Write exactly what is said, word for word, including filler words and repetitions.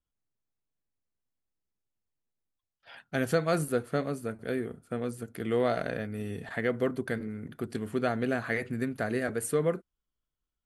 انا فاهم قصدك، فاهم قصدك، ايوه فاهم قصدك، اللي هو يعني حاجات برضو كان كنت المفروض اعملها، حاجات ندمت عليها، بس هو برضو